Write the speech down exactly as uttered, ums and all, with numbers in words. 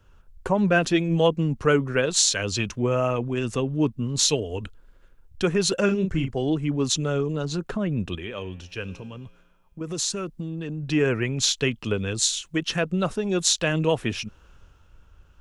combating modern progress, as it were, with a wooden sword. To his own people he was known as a kindly old gentleman, with a certain endearing stateliness which had nothing of standoffish.